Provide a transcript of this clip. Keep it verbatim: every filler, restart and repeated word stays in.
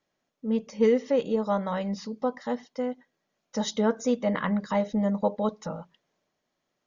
Mit Hilfe ihrer neuen Superkräfte zerstört sie den angreifenden Roboter.